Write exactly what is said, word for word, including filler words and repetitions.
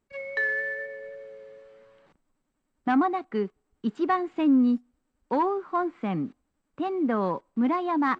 まもなくいちばん線に奥羽本線、天童、村山、